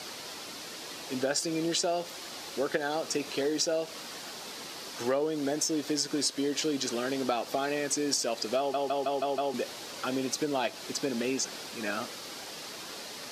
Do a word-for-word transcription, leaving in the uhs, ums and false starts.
investing in yourself, working out, taking care of yourself, growing mentally, physically, spiritually, just learning about finances, self-development. I mean, it's been like, it's been amazing, you know?